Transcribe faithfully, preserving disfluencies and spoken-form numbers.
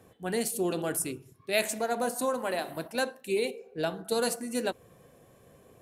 મને સોળ મળશે. તો એક્સ બરાબર સોળ મળ્યા, મતલબ કે લંબચોરસની જે